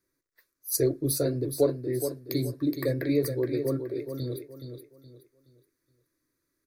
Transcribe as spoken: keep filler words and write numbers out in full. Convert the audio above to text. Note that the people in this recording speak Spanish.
Se usa en deportes que implican riesgo de golpe en los pies.